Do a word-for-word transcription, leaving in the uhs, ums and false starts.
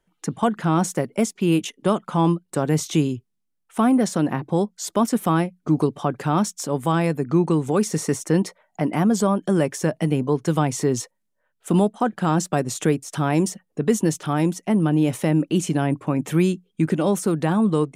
to podcast at s p h dot com dot s g. Find us on Apple, Spotify, Google Podcasts, or via the Google Voice Assistant and Amazon Alexa-enabled devices. For more podcasts by The Straits Times, The Business Times, and Money F M eighty-nine point three, you can also download